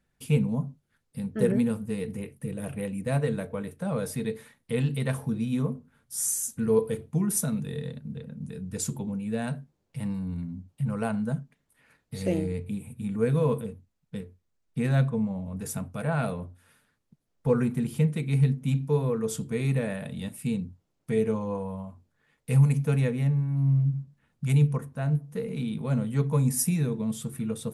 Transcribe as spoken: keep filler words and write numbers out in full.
ingenuo en Ujú. términos de, de- de la realidad en la cual estaba. Es decir, él era judío, s- lo expulsan de, de- de- de su comunidad en, en Holanda, Sí, eh, y, y luego eh, eh, queda como desamparado. Por lo inteligente que es el tipo, lo supera y en fin, pero es una historia bien, bien importante y bueno, yo coincido con su filosofía.